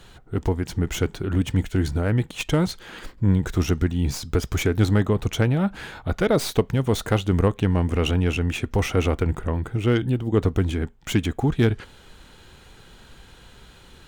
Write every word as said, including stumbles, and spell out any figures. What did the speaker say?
powiedzmy przed ludźmi, których znałem jakiś czas, którzy byli z, bezpośrednio z mojego otoczenia, a teraz stopniowo z każdym rokiem mam wrażenie, że mi się poszerza ten krąg, że niedługo to będzie, przyjdzie kurier